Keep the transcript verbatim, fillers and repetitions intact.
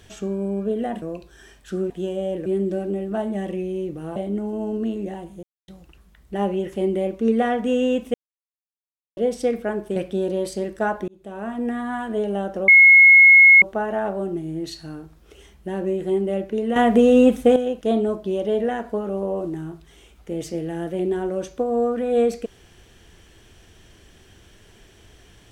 Sube largo, su cielo, viendo en el valle arriba, en un millareto. La Virgen del Pilar dice, eres el francés, que eres el capitana de la tropa aragonesa. La Virgen del Pilar dice que no quiere la corona, que se la den a los pobres. Que